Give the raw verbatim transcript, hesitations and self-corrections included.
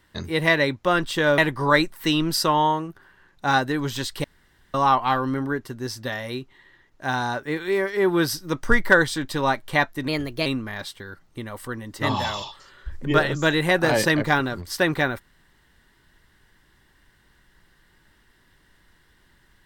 It had a bunch of, had a great theme song uh, that was just, I, I remember it to this day. Uh, it, it, it was the precursor to like Captain and the Game Master, you know, for Nintendo. Oh, but yes. but it had that I, same I, kind of same kind of.